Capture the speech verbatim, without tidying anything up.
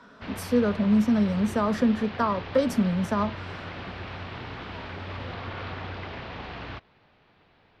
期的同情心的营销，甚至到悲情营销。